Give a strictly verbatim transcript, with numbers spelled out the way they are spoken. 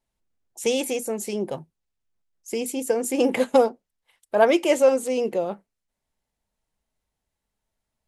Sí, sí, son cinco. Sí, sí, son cinco. Para mí que son cinco.